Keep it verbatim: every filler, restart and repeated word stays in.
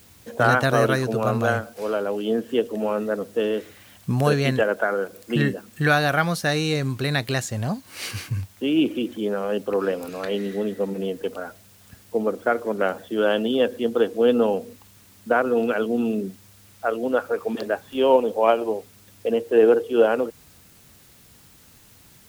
La tarde de Radio Tupambar. Hola, la audiencia, ¿cómo andan ustedes? Muy bien. La tarde. Linda. Lo agarramos ahí en plena clase, ¿no? Sí, sí, sí, no hay problema, no hay ningún inconveniente para conversar con la ciudadanía. Siempre es bueno darle un, algún algunas recomendaciones o algo en este deber ciudadano